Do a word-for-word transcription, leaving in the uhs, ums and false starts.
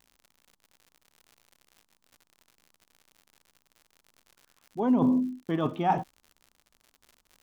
Bueno, pero ¿qué, ha-